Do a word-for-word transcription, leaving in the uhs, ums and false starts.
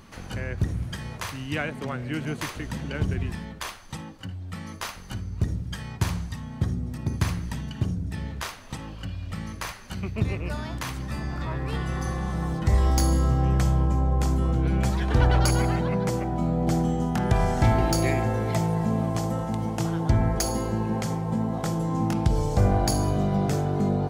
F. Yeah, that's the one. zero zero six six eleven thirty. We're going